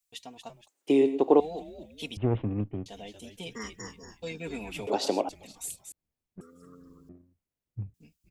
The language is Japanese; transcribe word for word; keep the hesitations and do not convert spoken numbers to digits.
したのかっていうところを日々上司に見ていただいていて、そういう部分を評価してもらっています。